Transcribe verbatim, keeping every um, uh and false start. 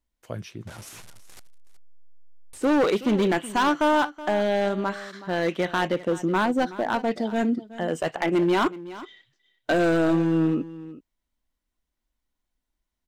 vorentschieden hast. So, ich bin Lina Zara, äh, mache äh, gerade Personalsachbearbeiterin äh, seit einem Jahr. Ähm,